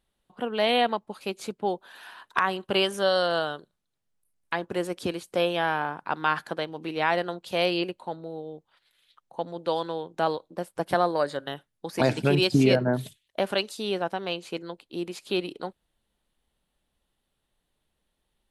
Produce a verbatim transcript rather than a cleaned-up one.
problema, porque, tipo, a empresa, a empresa que eles têm, a, a marca da imobiliária, não quer ele como, como dono da, lo- da, daquela loja, né? Ou seja, É ele queria franquia, tirar. né? É franquia, exatamente. Ele não, eles queriam, não